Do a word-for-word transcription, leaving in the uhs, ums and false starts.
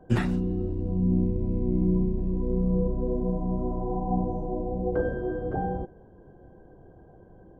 Tenang.